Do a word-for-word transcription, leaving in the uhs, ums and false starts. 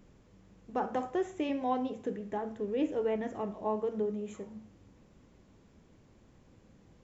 but doctors say more needs to be done to raise awareness on organ donation